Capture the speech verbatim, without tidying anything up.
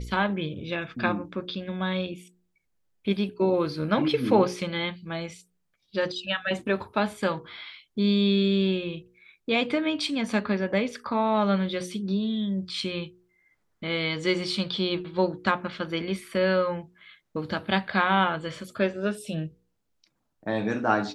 sabe? Já ficava um Hum. pouquinho mais perigoso. Não que Uhum. fosse, né? Mas já tinha mais preocupação. E, e aí também tinha essa coisa da escola no dia seguinte. É, às vezes tinha que voltar para fazer lição, voltar para casa, essas coisas assim. É verdade.